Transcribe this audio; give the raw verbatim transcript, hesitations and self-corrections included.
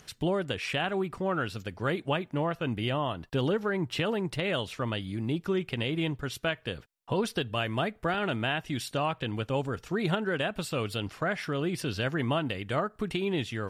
explored the shadowy corners of the Great White North and beyond, delivering chilling tales from a uniquely Canadian perspective. Hosted by Mike Brown and Matthew Stockton with over three hundred episodes and fresh releases every Monday, Dark Poutine is your